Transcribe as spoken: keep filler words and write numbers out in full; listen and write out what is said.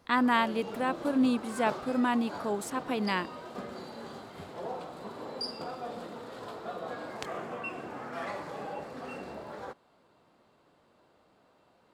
आना लितग्राफोरनि बिजाबफोरमानिखौ साफायना.